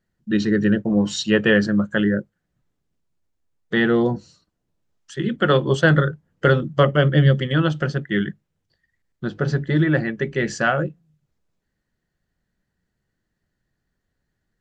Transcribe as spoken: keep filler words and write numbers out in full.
Dice que tiene como siete veces más calidad. Pero sí, pero, o sea, en, re- pero, pa- pa- en mi opinión no es perceptible. No es perceptible y la gente que sabe,